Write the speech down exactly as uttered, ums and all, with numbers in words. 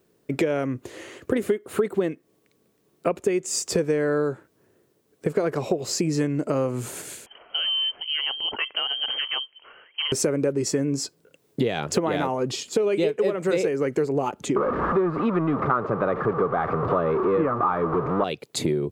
like um, pretty fre- frequent updates to their. They've got like a whole season of the Seven Deadly Sins. Yeah, to my yeah. knowledge. So, like, yeah, it, what I'm trying they, to say is, like, there's a lot to it. There's even new content that I could go back and play if yeah. I would like to.